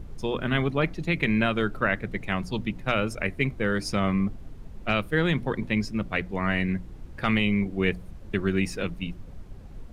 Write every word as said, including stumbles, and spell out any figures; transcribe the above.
And I would like to take another crack at the council because I think there are some uh, fairly important things in the pipeline coming with the release of V.